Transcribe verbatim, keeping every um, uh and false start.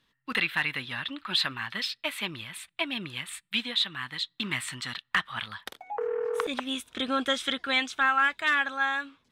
O tarifário da Yorn com chamadas, S M S, M M S, videochamadas e Messenger à borla. Serviço de perguntas frequentes, fala a Carla.